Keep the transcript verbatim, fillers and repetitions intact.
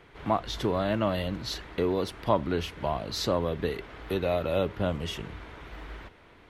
Much to our annoyance, it was published by Sowerby without our permission.